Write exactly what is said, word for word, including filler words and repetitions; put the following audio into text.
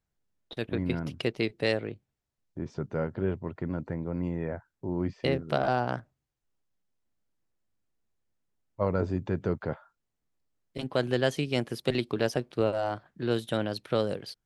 Yo creo Uy, que es no, Katy Perry. listo, te voy a creer porque no tengo ni idea. Uy, sí, es Epa, verdad. Ahora sí te toca. ¿en cuál de las siguientes películas actúa los Jonas Brothers?